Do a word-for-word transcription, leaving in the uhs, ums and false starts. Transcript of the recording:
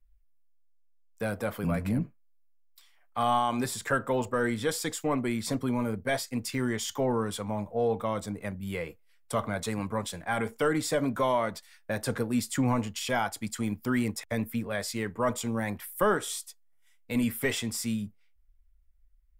Yeah, definitely mm-hmm. like him. Um, this is Kirk Goldsberry. He's just six one, but he's simply one of the best interior scorers among all guards in the N B A. Talking about Jalen Brunson. Out of thirty-seven guards that took at least two hundred shots between three and ten feet last year, Brunson ranked first in efficiency